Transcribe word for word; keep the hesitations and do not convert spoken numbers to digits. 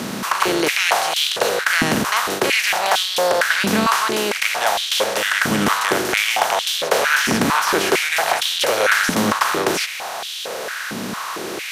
Microfoni